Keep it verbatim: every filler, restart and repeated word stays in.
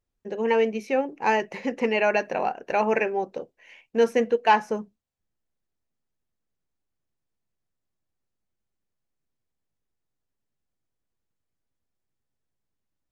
Siento que es una bendición ah, tener ahora traba- trabajo remoto. No sé en tu caso.